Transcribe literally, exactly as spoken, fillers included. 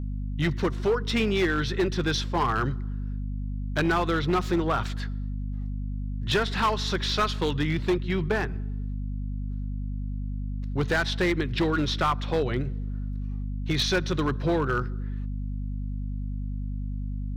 You've put fourteen years into this farm, and now there's nothing left. Just how successful do you think you've been? With that statement, Jordan stopped hoeing. He said to the reporter,